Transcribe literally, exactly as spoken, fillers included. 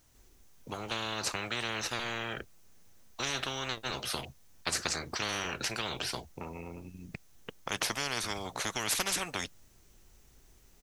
뭔가 장비를 살 의도는 없어. 아직까지는 그럴 생각은 없어. 음, 아니, 주변에서 그걸 사는 사람도